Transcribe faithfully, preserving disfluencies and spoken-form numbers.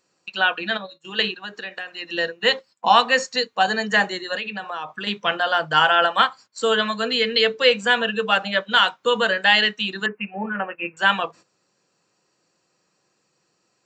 அப்படின்னா நமக்கு ஜூலை இருபத்தி ரெண்டாம் தேதியில இருந்து ஆகஸ்ட் பதினஞ்சாம் தேதி வரைக்கும் நம்ம அப்ளை பண்ணலாம் தாராளமா. சோ நமக்கு வந்து என்ன எப்போ எக்ஸாம் இருக்கு பாத்தீங்க அப்படின்னா அக்டோபர் ரெண்டாயிரத்தி இருபத்தி மூணு நமக்கு எக்ஸாம்